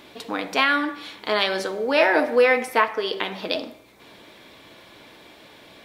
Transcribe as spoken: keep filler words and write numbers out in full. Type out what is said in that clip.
more down, and I was aware of where exactly I'm hitting.